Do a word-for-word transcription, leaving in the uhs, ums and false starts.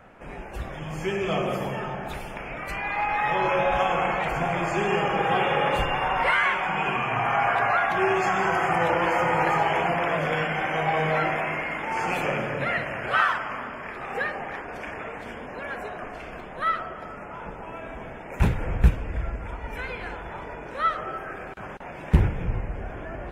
Finland.